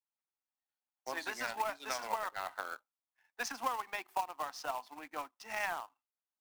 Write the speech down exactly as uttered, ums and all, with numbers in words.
Once See, this again, is where this is where got hurt. This is where we make fun of ourselves when we go, damn,